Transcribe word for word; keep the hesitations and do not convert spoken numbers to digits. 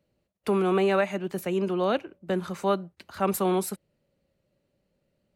تمنمية وواحد وتسعين دولار بانخفاض خمسة ونص